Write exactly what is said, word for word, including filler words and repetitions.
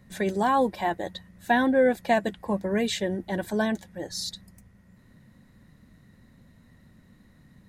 Lau Cabot, founder of Cabot Corporation and a philanthropist.